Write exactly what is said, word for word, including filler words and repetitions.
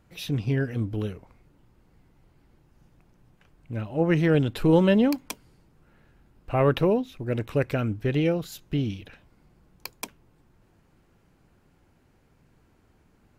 section here in blue. Now over here in the tool menu, Power Tools, we're going to click on Video Speed.